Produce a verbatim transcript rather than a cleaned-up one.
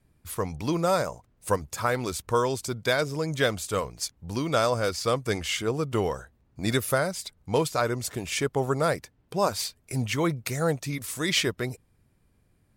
From Blue Nile. From timeless pearls to dazzling gemstones, Blue Nile has something she'll adore. Need it fast? Most items can ship overnight. Plus, enjoy guaranteed free shipping